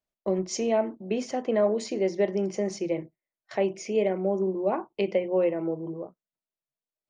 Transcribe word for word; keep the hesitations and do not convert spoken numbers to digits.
Ontzian bi zati nagusi desberdintzen ziren: jaitsiera modulua eta igoera modulua.